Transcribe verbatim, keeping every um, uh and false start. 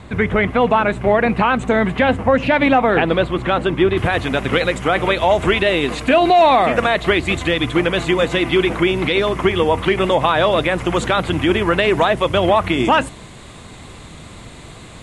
Between Phil Bonner's Ford and Tom Sturm's Just for Chevy Lovers. And the Miss Wisconsin Beauty Pageant at the Great Lakes Dragway all three days. Still more! See the match race each day between the Miss U S A Beauty Queen Gail Creelo of Cleveland, Ohio against the Wisconsin Beauty Renee Rife of Milwaukee. Plus